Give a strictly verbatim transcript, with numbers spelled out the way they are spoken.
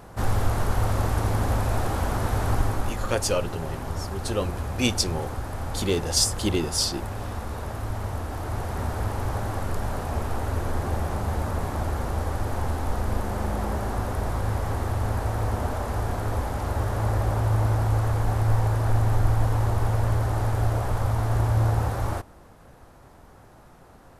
行く価値はあると思います。もちろんビーチも綺麗だし綺麗ですし、